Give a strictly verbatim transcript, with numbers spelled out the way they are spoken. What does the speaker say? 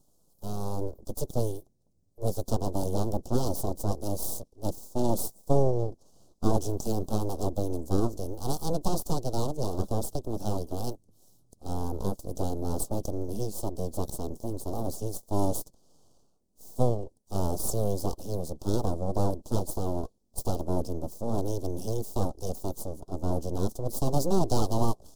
and particularly with a couple of their younger players, so it's like this, their first full Origin campaign that they've been involved in, and it, and it does take it out of you. Like I was speaking with Harry Grant um, after the game last week, and he said the exact same thing, so that was his first full uh, series that he was a part of, although he'd played so State of Origin before, and even he felt the effects of, of Origin afterwards. So there's no doubt that